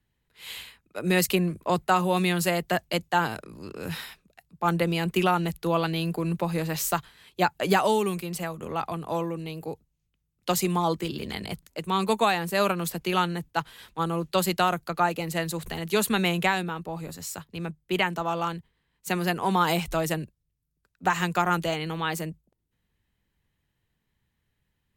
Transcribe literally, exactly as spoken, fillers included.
myöskin ottaa huomioon se, että, että pandemian tilanne tuolla niin kuin pohjoisessa ja, ja Oulunkin seudulla on ollut niin kuin tosi maltillinen. Et, et mä oon koko ajan seurannut sitä tilannetta. Mä oon ollut tosi tarkka kaiken sen suhteen, että jos mä menen käymään pohjoisessa, niin mä pidän tavallaan semmoisen omaehtoisen, vähän karanteeninomaisen